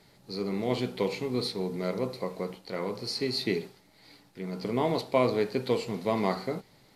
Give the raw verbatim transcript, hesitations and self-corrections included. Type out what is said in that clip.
за да може точно да се отмерва това, което трябва да се изсвири. При метронома спазвайте точно два маха